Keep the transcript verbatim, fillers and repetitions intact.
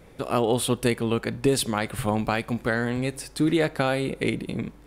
So I'll also take a look at this microphone by comparing it to the Akai